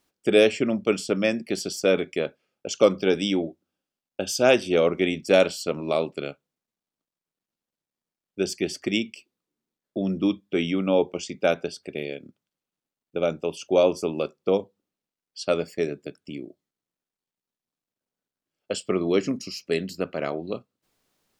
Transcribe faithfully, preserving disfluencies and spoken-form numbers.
traeixen un pensament que s'acerca, es contradiu, assaja a organitzar-se amb l'altre. Des que escric, un dubte i una opacitat es creen, davant els quals el lector s'ha de fer detectiu. Es produeix un suspens de paraula?